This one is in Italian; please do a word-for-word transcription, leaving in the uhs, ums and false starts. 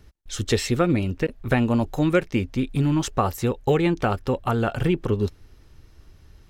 Successivamente vengono convertiti in uno spazio orientato alla riproduzione.